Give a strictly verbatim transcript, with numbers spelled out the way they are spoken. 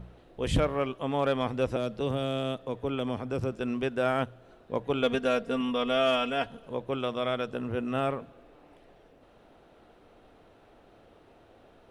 وشر الأمور محدثاتها وكل محدثة بدعة وكل بدعة ضلالة وكل ضلالة في النار.